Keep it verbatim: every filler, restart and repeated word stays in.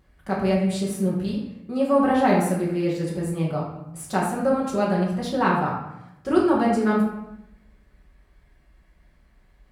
Pojawił się Snoopy, nie wyobrażają sobie wyjeżdżać bez niego. Z czasem dołączyła do nich też Lawa. Trudno będzie wam